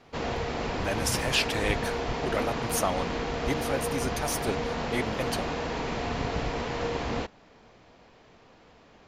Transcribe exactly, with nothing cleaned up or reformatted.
Nenn es Hashtag oder Lattenzaun. Jedenfalls diese Taste neben Enter.